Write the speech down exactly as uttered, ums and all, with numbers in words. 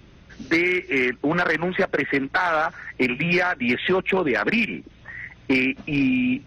de eh, una renuncia presentada el día dieciocho de abril. Eh, y